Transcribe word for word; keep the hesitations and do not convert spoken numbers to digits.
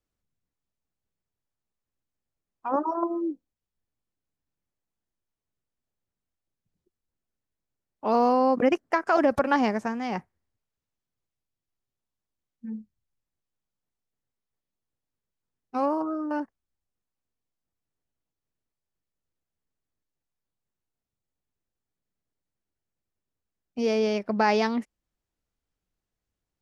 Oh, oh, berarti kakak udah pernah ya ke sana ya? Hmm. Oh, iya iya iya, kebayang.